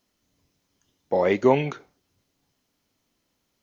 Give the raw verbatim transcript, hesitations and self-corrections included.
Beugung